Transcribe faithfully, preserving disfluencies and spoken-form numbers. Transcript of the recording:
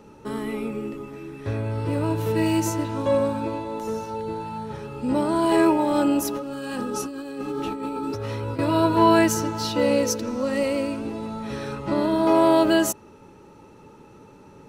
Your face it haunts my once pleasant dreams. Your voice it chased away all the